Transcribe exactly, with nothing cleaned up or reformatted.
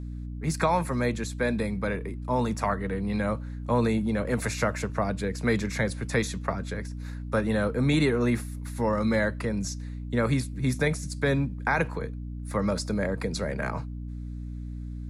He's calling for major spending, but it only targeted, you know, only, you know, infrastructure projects, major transportation projects. But, you know, immediately f- for Americans, you know, he's he thinks it's been adequate for most Americans right now.